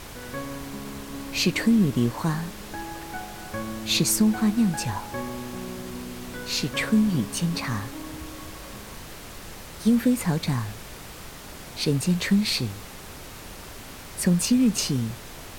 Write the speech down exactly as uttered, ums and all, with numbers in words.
是春雨梨花，是松花酿酒，是春雨煎茶。莺飞草长，人间春始。从今日起，